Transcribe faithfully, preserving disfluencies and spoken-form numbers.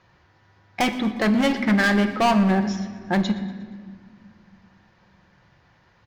È tuttavia il canale e-commerce a